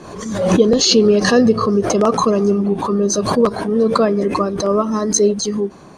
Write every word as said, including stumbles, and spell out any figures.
Yanashimiye kandi komite bakoranye mu gukomeza kubaka ubumwe bw'Abanyarwanda baba hanze y'igihugu.